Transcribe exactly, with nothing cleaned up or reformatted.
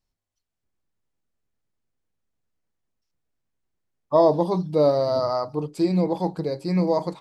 اه باخد آه، بروتين وباخد كرياتين وباخد